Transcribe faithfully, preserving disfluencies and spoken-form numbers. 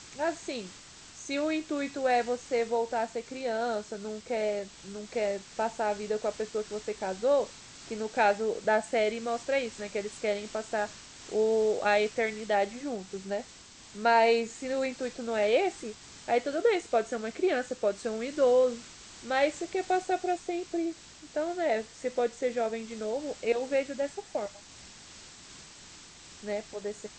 Assim, se o intuito é você voltar a ser criança, não quer, não quer passar a vida com a pessoa que você casou, que no caso da série mostra isso, né? Que eles querem passar o, a eternidade juntos, né? Mas se o intuito não é esse, aí tudo bem, você pode ser uma criança, pode ser um idoso, mas você quer passar pra sempre. Então, né, você pode ser jovem de novo, eu vejo dessa forma, né? Poder ser